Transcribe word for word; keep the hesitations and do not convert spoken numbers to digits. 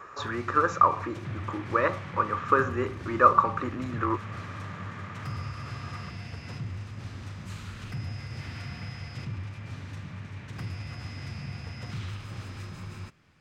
ridiculous outfit you could wear on your first date without completely lo-